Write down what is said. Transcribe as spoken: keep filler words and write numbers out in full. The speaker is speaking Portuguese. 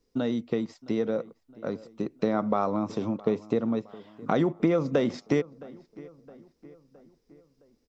aí que a esteira, a esteira tem a balança junto com a esteira, mas aí o peso da esteira